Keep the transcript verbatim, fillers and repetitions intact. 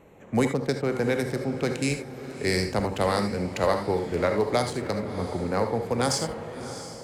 Muy contento de tener este punto aquí. Eh, estamos trabajando en un trabajo de largo plazo y cam- mancomunado con FONASA